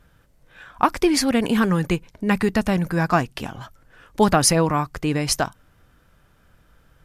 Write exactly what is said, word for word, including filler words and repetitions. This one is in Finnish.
Aktiivisuuden ihannointi näkyy tätä nykyään kaikkialla. Puhutaan seura-aktiiveista,